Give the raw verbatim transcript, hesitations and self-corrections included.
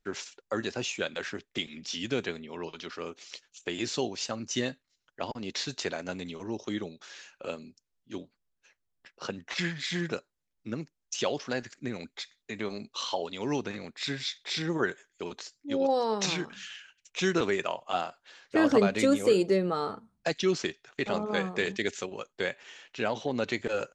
而且它选的是顶级的这个牛肉，就是肥瘦相间，然后你吃起来呢，那牛肉会有一种，嗯，有很汁汁的，能嚼出来的那种那种好牛肉的那种汁汁味，有有汁汁的味道啊。然后它把这个牛，对吗？哎 ，juicy， 非常对对，这个词我对。然后呢，这个